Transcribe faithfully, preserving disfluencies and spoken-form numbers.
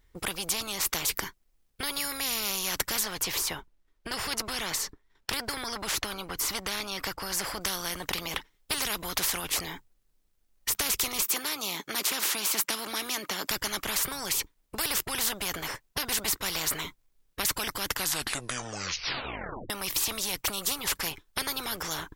У провидения Стаська. Ну не умею я отказывать и все. Ну хоть бы раз. Придумала бы что-нибудь, свидание какое захудалое, например, или работу срочную. Стаськины стенания, начавшиеся с того момента, как она проснулась, были в пользу бедных, то бишь бесполезны. Поскольку отказать любимой в семье княгинюшкой она не могла,